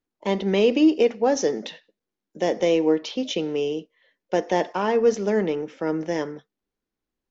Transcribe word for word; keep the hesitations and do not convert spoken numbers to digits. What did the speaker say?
And maybe it wasn't that they were teaching me, but that I was learning from them.